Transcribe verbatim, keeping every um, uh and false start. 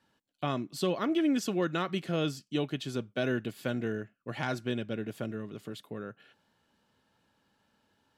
Um, so I'm giving this award not because Jokic is a better defender or has been a better defender over the first quarter.